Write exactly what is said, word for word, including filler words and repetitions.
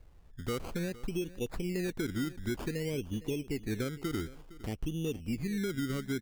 দর্শনার্থীদের পছন্দ মতো রুট বেছে নেওয়ার বিকল্প প্রদান করে কাঠিন্যের বিভিন্ন বিভাগে